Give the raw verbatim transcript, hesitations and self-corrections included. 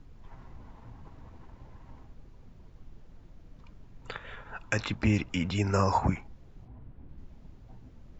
а теперь иди нахуй